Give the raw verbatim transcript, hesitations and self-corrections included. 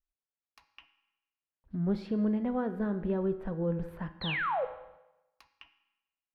Muciĩ munene wa Zambia wĩtagwo Lusaka.